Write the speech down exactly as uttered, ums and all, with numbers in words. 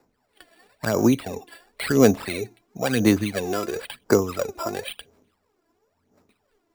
At Wheaton, truancy, when it is even noticed, goes unpunished.